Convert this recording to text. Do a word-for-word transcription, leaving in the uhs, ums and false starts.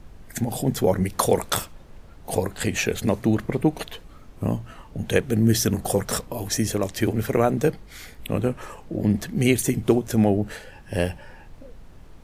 zu machen, und zwar mit Kork. Kork ist ein Naturprodukt. Ja, und dort müssen wir Kork als Isolation verwenden. Oder? Und wir sind dort mal äh,